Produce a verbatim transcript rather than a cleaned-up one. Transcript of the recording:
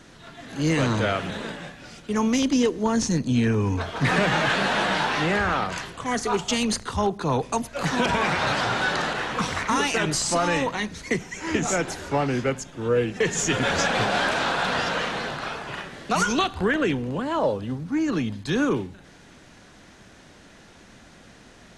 Yeah. But, um, you know, maybe it wasn't you. Yeah. Of course, it was James Coco. Of course. I am so... Funny. I... That's funny. That's great. You look really well. You really do.